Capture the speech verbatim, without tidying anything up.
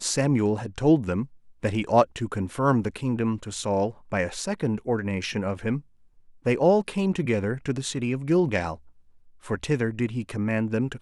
Samuel had told them that he ought to confirm the kingdom to Saul by a second ordination of him, they all came together to the city of Gilgal, for thither did he command them to